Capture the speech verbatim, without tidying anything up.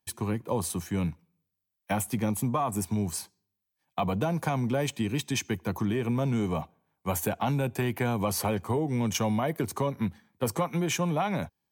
korrekt auszuführen. Erst die ganzen Basismoves. Aber dann kamen gleich die richtig spektakulären Manöver. Was der Undertaker, was Hulk Hogan und Shawn Michaels konnten, das konnten wir schon lange.